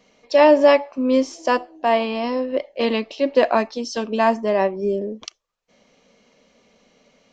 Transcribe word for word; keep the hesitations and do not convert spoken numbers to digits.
Kazakh Missatpayev est le club de hockey sur glace de la ville.